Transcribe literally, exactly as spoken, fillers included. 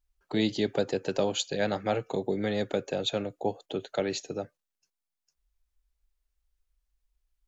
Kuigi õpetajate taust ei anna märku, kui mõni õpetaja on saanud kohtud karistada.